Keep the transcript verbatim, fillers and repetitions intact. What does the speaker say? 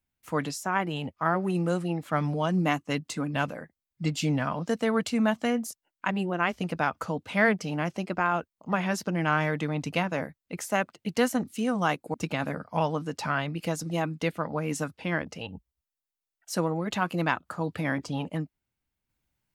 for deciding, are we moving from one method to another? Did you know that there were two methods? I mean, when I think about co-parenting, I think about what my husband and I are doing together, except it doesn't feel like we're together all of the time because we have different ways of parenting. So when we're talking about co-parenting and